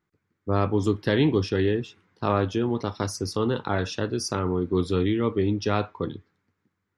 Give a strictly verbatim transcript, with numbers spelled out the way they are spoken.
و بزرگترین گشایش، توجه متخصصان ارشد سرمایه‌گذاری را به این جلب کنید